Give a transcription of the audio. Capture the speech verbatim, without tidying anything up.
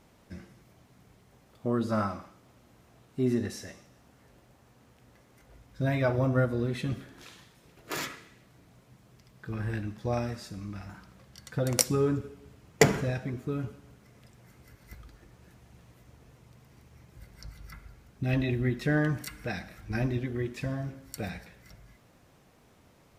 Horizontal. Easy to see. So now you got one revolution. Go ahead and apply some uh, cutting fluid, tapping fluid. ninety degree turn, back. ninety degree turn, back.